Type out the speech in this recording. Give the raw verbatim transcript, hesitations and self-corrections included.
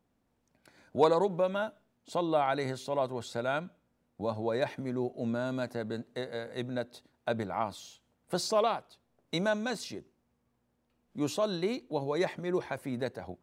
ولربما صلى عليه الصلاة والسلام وهو يحمل أمامة بن ابنة أبي العاص في الصلاة، إمام مسجد يصلي وهو يحمل حفيدته